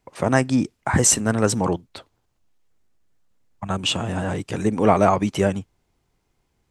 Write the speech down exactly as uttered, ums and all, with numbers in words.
فانا اجي احس ان انا لازم ارد. انا مش هي- هيكلمني يقول عليا عبيط يعني.